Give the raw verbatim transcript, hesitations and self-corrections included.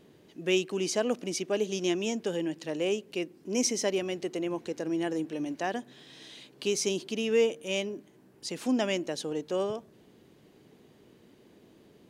vehiculizar los principales lineamientos de nuestra ley que necesariamente tenemos que terminar de implementar, que se inscribe en, se fundamenta sobre todo